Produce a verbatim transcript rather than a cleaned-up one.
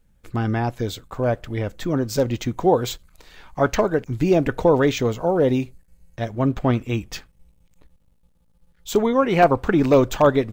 if my math is correct, we have two hundred seventy-two cores. Our target V M to core ratio is already at one point eight. So we already have a pretty low target